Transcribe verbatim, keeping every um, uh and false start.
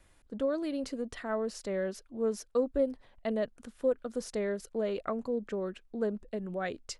The door leading to the tower stairs was open, and at the foot of the stairs lay Uncle George, limp and white.